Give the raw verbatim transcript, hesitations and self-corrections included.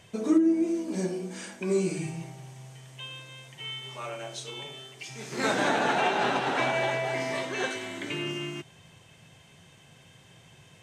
Green and me. Klarar den så långt.